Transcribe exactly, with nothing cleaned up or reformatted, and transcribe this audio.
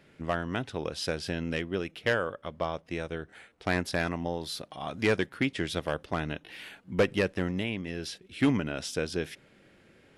environmentalists, as in they really care about the other plants, animals, uh, the other creatures of our planet, but yet their name is humanist, as if